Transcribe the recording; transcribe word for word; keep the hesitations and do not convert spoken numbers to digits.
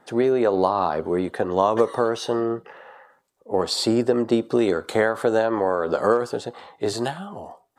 It's really alive, where you can love a person or see them deeply or care for them or the earth or something, is now.